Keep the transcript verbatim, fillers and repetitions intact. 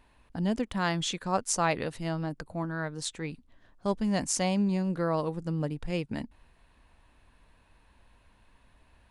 Another time she caught sight of him at the corner of the street, helping that same young girl over the muddy pavement.